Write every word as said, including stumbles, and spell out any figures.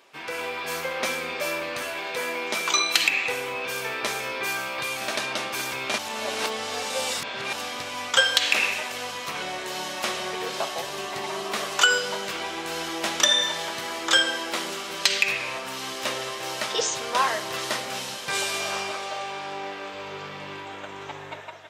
He's smart.